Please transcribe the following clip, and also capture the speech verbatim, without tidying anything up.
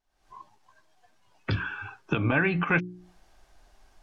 The Merry Christmas